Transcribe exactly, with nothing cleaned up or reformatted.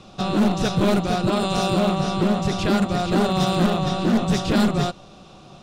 ز کربلا ز کربلا ز کربلا